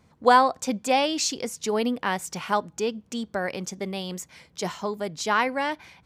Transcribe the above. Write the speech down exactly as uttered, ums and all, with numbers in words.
Well, today she is joining us to help dig deeper into the names Jehovah Jireh